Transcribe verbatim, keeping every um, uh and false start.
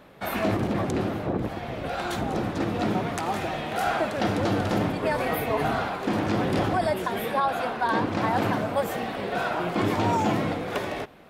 今天有点爽，为了抢十号先发，还要抢得够辛苦。